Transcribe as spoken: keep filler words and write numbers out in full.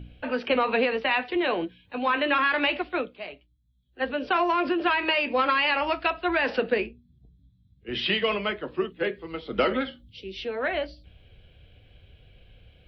Douglas came over here this afternoon and wanted to know how to make a fruitcake. And it's been so long since I made one, I had to look up the recipe. Is she going to make a fruitcake for Mister Douglas? She sure is.